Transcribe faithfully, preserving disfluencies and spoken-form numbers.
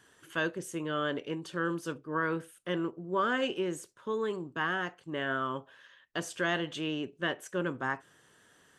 focusing on in terms of growth, and why is pulling back now a strategy that's going to back?